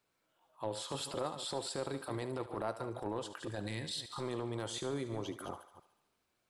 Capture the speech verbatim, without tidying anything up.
El sostre sol ser ricament decorat en colors cridaners amb il·luminació i música.